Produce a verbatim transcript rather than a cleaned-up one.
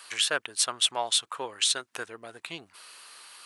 intercepted some small succours sent thither by the king.